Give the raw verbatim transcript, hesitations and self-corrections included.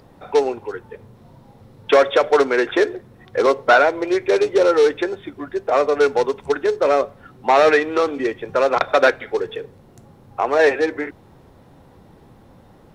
আক্রমণ করেছেন, চড়চাপড় মেরেছেন এবং প্যারামিলিটারি যারা রয়েছেন সিকিউরিটি তারা তাদের মদত করেছেন, তারা মারার ইন্ধন দিয়েছেন, তারা ধাক্কাধাক্কি করেছেন। আমরা এদের